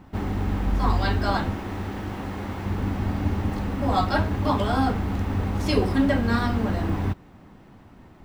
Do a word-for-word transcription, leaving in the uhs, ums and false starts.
สองวันก่อนผัวก็บอกเลิกสิวขึ้นเต็มหน้าไปหมดเลย